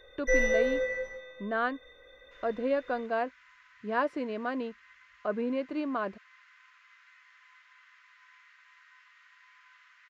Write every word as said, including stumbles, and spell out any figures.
किट्टू पिल्लई, नान, अधेय कंगाल ह्या सिनेमांनी अभिनेत्री माधवी